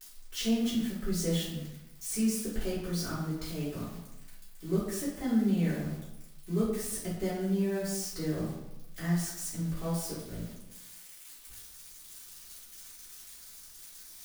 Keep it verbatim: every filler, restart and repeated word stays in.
Changing for position, sees the papers on the table, looks at them nearer, looks at them nearer still, asks impulsively,